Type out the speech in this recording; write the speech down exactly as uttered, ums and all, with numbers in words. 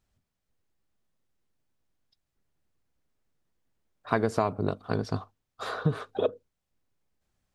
حاجة صعبة، لا حاجة صعبة.